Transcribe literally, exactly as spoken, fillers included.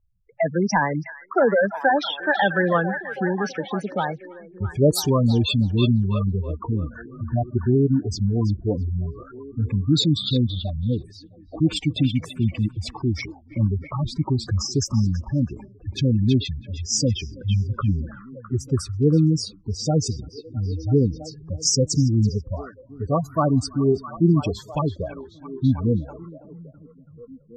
every time. Kroger, fresh for everyone. Few restrictions apply. The threats to our nation waiting around are clear. Adaptability is more important than ever. When conditions change as I notice, quick strategic thinking is crucial. And with obstacles consistently impending, determination is essential to overcome them. It's this willingness, decisiveness, and resilience that sets Marines apart. With our fighting spirit, we don't just fight battles, we win them.